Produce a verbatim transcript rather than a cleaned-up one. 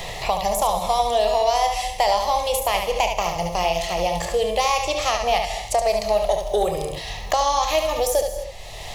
ของทั้งสองห้องเลยเพราะว่าแต่ละห้องมีสไตล์ที่แตกต่างกันไปค่ะอย่างคืนแรกที่พักเนี่ยจะเป็นโทนอบอุ่นก็ให้ความรู้สึก